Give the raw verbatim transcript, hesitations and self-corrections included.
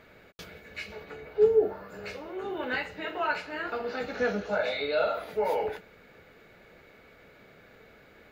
Ooh, ooh, nice pimbox, man. Oh, thank you, Pimp. Hey, uh, whoa.